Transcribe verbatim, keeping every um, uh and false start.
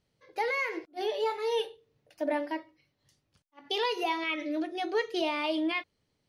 Jalan, udah yuk Yan, ayo kita berangkat. Tapi lo jangan ngebut-ngebut ya, ingat